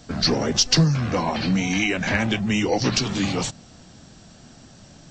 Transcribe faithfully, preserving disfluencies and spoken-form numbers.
Droids turned on me and handed me over to the